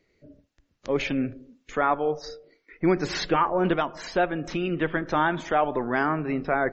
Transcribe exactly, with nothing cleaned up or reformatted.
ocean travels. He went to Scotland about seventeen different times, traveled around the entire